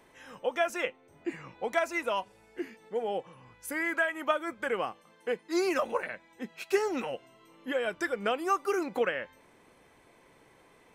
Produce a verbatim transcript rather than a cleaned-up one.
おかしいおかしいぞ。もう盛大にバグってるわ。え、いいのこれ。え、弾けんの？いやいや、てか何が来るんこれ。